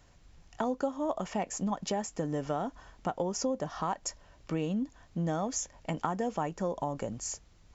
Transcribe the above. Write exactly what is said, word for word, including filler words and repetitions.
alcohol affects not just the liver but also the heart, brain, nerves and other vital organs.